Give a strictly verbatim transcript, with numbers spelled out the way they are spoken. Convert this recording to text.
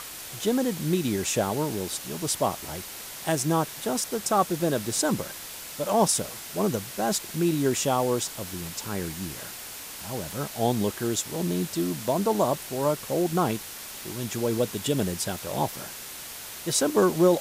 Geminid meteor shower will steal the spotlight as not just the top event of December, but also one of the best meteor showers of the entire year. However, onlookers will need to bundle up for a cold night to enjoy what the Geminids have to offer. December will